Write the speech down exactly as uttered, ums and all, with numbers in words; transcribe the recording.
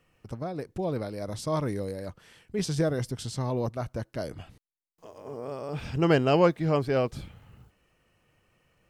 väli, puolivälierä-sarjoja, ja missä järjestyksessä haluat lähteä käymään? No mennään vaikka ihan sieltä